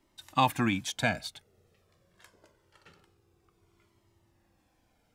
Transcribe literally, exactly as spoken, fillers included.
after each test.